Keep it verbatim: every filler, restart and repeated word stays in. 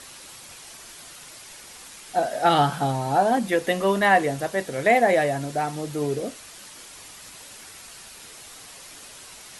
A- Ajá, yo tengo una alianza petrolera y allá nos damos duro.